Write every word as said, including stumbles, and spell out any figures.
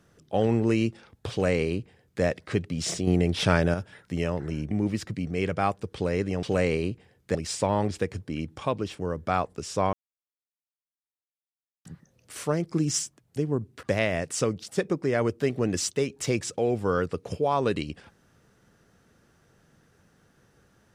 only play that could be seen in China, the only movies could be made about the play, the only play, the only songs that could be published were about the song. Frankly, they were bad. So typically I would think when the state takes over the quality